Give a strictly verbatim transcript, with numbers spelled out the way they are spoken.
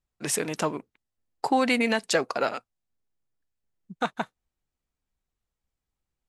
ですよね、多分。氷になっちゃうから。